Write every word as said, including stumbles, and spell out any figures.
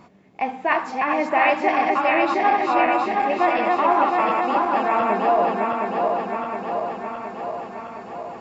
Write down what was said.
As such, I have directed an aspirational inspiration in all of my activities around the world.